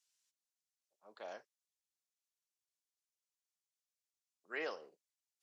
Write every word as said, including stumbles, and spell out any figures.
Okay. Really?